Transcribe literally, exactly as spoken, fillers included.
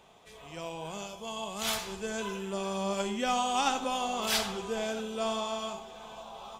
يا أبا عبد الله يا أبا عبد الله